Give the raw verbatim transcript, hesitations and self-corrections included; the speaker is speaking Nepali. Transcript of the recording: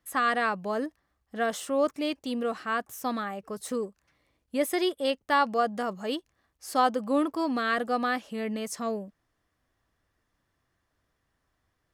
सारा बल र श्रोतले तिम्रो हात समाएको छु, यसरी एकताबद्ध भई सद्गुणको मार्गमा हिँड्नेछौँ।